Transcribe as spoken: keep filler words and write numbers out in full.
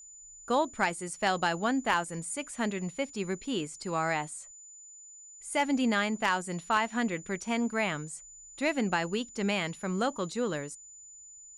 Gold prices fell by one thousand six hundred fifty rupees to Rs seventy-nine thousand five hundred per ten grams, driven by weak demand from local jewelers.